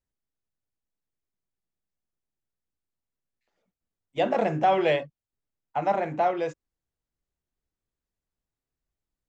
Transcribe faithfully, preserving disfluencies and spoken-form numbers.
Y anda rentable, anda rentable